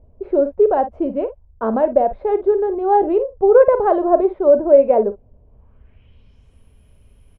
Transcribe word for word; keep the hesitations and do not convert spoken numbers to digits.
স্বস্তি পাচ্ছি যে আমার ব্যবসার জন্য নেওয়া ঋণ পুরোটা ভালোভাবে শোধ হয়ে গেল।